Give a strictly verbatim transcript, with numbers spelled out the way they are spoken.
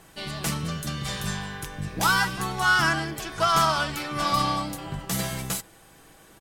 One for one to call you wrong.